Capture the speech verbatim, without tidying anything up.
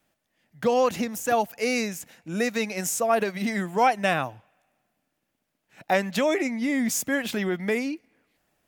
God himself is living inside of you right now and joining you spiritually with me